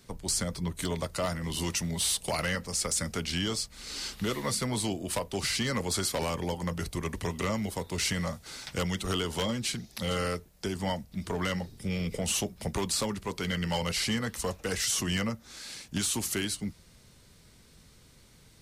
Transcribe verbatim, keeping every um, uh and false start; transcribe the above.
por cento no quilo da carne nos últimos quarenta, sessenta dias. Primeiro nós temos o, o fator China, vocês falaram logo na abertura do programa, o fator China é muito relevante, é, teve uma, um problema com, com, com produção de proteína animal na China, que foi a peste suína. Isso fez com